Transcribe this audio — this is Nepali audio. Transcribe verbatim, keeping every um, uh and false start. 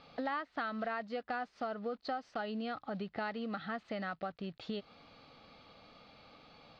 ला साम्राज्यका सर्वोच्च सैन्य अधिकारी महासेनापति थिए।